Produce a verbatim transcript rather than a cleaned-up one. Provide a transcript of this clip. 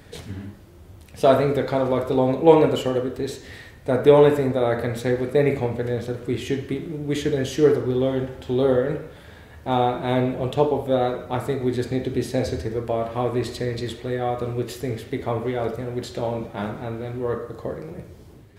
Mm-hmm. So I think the kind of like the long, long and the short of it is that the only thing that I can say with any company is that we should be, we should ensure that we learn to learn, uh, and on top of that, I think we just need to be sensitive about how these changes play out and which things become reality and which don't, and, and then work accordingly.